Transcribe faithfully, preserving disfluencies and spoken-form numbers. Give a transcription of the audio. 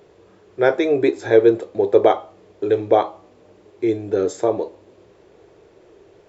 Nothing beats having Murtabak Lembu in the summer